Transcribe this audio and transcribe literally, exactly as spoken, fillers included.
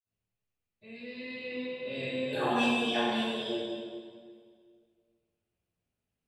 อืมอืมเอาไงดีเอาไงดี